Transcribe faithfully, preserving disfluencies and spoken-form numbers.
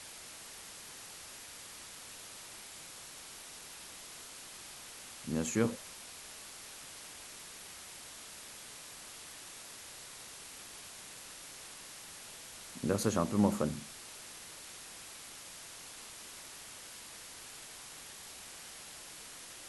Bien sûr. Là, ça, j'ai un peu moins fun.